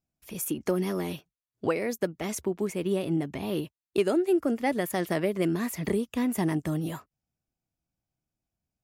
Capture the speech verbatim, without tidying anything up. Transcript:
Visito en L A. Where's the best pupusería in the Bay? ¿Y dónde encontrar la salsa verde más rica en San Antonio?